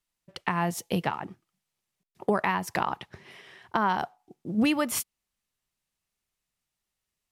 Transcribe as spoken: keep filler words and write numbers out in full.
as a God or as God. Uh, we would